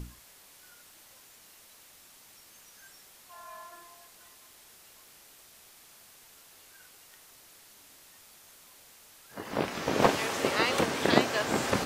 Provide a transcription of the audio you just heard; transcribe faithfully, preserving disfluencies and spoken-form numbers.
There's the island behind us.